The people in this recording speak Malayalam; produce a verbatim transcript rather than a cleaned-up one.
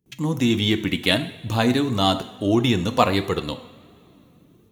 വിഷ്ണുദേവിയെ പിടിക്കാൻ ഭൈരവ് നാഥ് ഓടിയെന്ന് പറയപ്പെടുന്നു.